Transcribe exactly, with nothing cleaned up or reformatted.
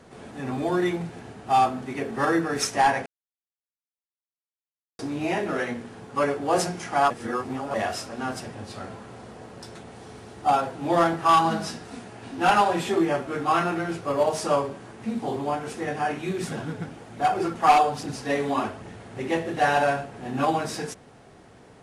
In the morning, um, you get very, very static, meandering, but it wasn't traveling fast, and that's a concern. Uh, more on Collins. Not only should we have good monitors, but also people who understand how to use them. That was a problem since day one. They get the data, and no one sits